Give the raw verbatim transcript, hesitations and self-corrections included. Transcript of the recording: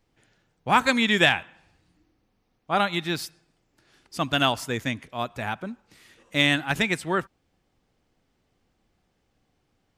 Well, how come you do that? Why don't you just something else they think ought to happen? And I think it's worth